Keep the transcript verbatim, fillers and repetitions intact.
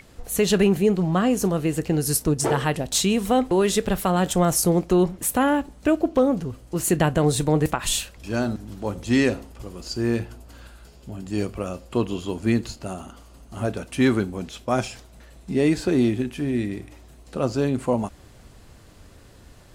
Seja bem-vindo mais uma vez aqui nos estúdios da Rádio Ativa. Hoje para falar de um assunto que está preocupando os cidadãos de Bom Despacho. Jane, bom dia para você, bom dia para todos os ouvintes da Rádio Ativa em Bom Despacho. E é isso aí, a gente trazer informação.